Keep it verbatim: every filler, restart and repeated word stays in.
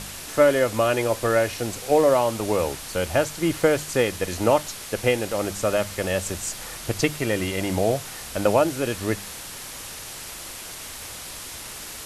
portfolio of mining operations all around the world. So it has to be first said that it's not dependent on its South African assets particularly anymore, and the ones that it re